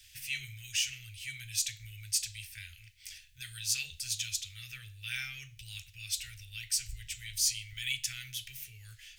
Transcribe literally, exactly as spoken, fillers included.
few emotional and humanistic moments to be found. The result is just another loud blockbuster, the likes of which we have seen many times before,